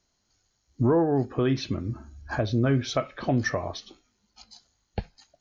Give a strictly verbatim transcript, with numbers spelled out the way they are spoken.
Rural policeman has no such contrast.